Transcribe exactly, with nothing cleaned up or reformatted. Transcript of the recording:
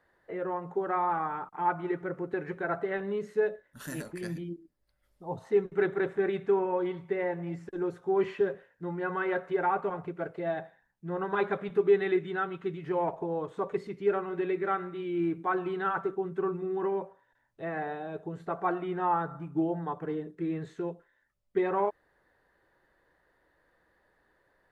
ero ancora abile per poter giocare a tennis e okay. quindi ho sempre preferito il tennis. Lo squash non mi ha mai attirato, anche perché non ho mai capito bene le dinamiche di gioco. So che si tirano delle grandi pallinate contro il muro eh, con sta pallina di gomma, pre- penso, però